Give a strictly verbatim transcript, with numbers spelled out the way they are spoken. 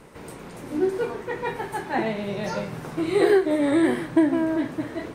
Ay, ay.